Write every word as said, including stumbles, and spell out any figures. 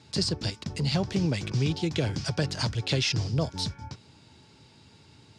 participate in helping make MediaGo a better application or not.